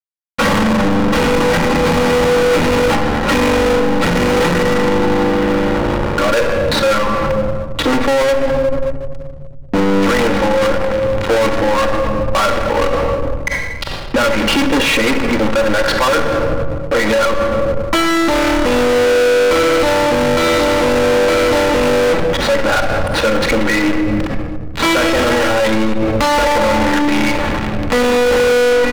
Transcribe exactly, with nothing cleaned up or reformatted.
Got it. So two and four, three and four, four and four, five and four. Now if you keep this shape, you can play the next part. There you go. Just like that. So it's going to be second on your I, second on your B.